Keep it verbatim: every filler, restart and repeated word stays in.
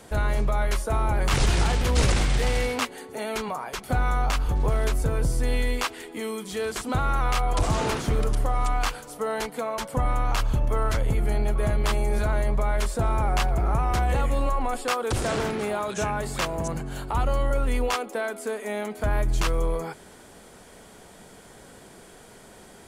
I ain't by your side. I do anything in my power to see you just smile. I want you to prosper and come proper, even if that means I ain't by your side. Devil on my shoulder telling me I'll die soon. I don't really want that to impact you.